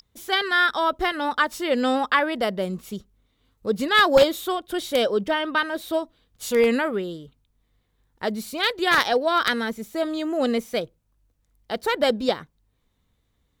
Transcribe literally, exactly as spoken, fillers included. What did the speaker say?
Sena openo achire no aredadanti. Ojina we so to share odwan ba no so chire no re. Adusua dia ewo anansesem yi mu ne se. Eto da bia